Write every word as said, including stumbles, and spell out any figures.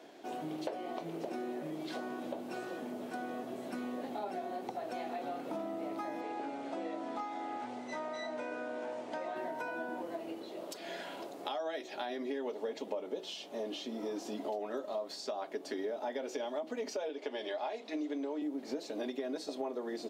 I am here with Rachel Budovich, and she is the owner of Sakatuya. I got to say, I'm, I'm pretty excited to come in here. I didn't even know you existed. And then again, this is one of the reasons